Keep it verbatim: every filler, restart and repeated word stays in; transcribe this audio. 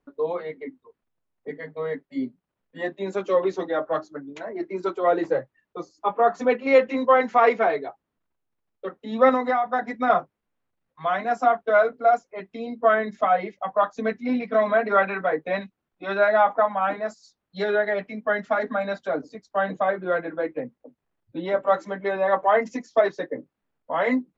दो एक एक दो एक एक दो एक तीन, ये तीन सौ चौबीस हो गया अप्रोक्सीमेटली ना, ये तीन सौ चौवालीस है तो अप्रोक्सीमेटली अठारह पॉइंट पाँच आएगा। तो टी वन हो गया आपका कितना माइनस ऑफ ट्वेल्व प्लस अठारह पॉइंट पाँच अप्रोक्सीमेटली लिख रहा हूं मैं डिवाइडेड बाय टेन, ये हो जाएगा आपका माइनस ये हो जाएगा अठारह पॉइंट पाँच माइनस ट्वेल्व छह पॉइंट पाँच डिवाइडेड बाय टेन, तो ये अप्रोक्सीमेटली हो जाएगा zero point six five second zero point